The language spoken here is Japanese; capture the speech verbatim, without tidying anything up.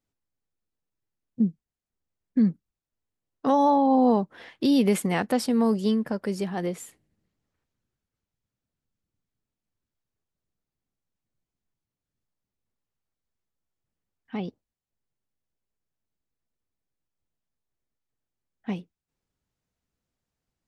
うん。うん。おー、いいですね。私も銀閣寺派です。はい。はい。